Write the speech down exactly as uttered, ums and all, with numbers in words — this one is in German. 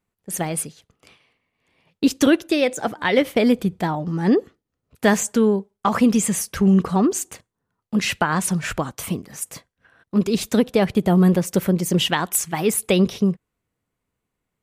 Das weiß ich. Ich drücke dir jetzt auf alle Fälle die Daumen, dass du auch in dieses Tun kommst und Spaß am Sport findest. Und ich drücke dir auch die Daumen, dass du von diesem Schwarz-Weiß-Denken